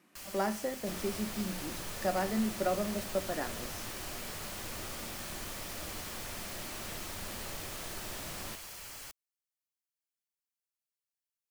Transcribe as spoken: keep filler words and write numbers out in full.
A la plaça, tancers i quintos, que ballen i proven les paperades.